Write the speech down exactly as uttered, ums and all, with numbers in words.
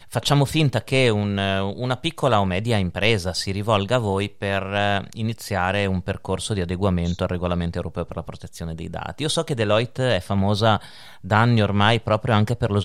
Facciamo finta che un, una piccola o media impresa si rivolga a voi per iniziare un percorso di adeguamento al regolamento europeo per la protezione dei dati. Io so che Deloitte è famosa da anni ormai proprio anche per lo